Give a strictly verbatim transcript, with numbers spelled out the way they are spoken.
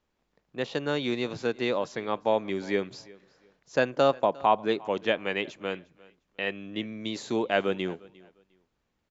National University of Singapore Museums, Centre for Public Project Management and Nemesu Avenue.